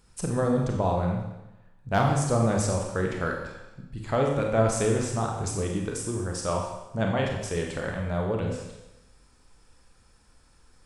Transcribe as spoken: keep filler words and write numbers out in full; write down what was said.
Said Merlin to Balin, Thou hast done thyself great hurt, because that thou savest not this lady that slew herself, that might have saved her, and thou wouldest.